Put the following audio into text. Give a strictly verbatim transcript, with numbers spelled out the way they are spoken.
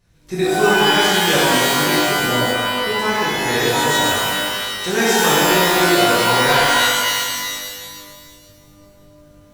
Thì địa phương của các doanh nghiệp không phát được thuế ở cơ sở. Trước đây